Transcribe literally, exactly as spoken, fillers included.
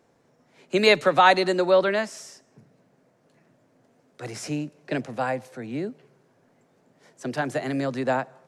He may have provided in the wilderness, but is he going to provide for you? Sometimes the enemy will do that.